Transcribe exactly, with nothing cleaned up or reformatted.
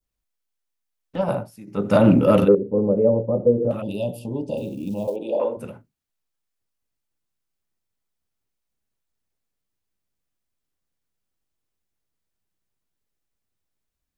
Ya, sí, total, arre- formaríamos parte de esta realidad absoluta y, y no habría otra.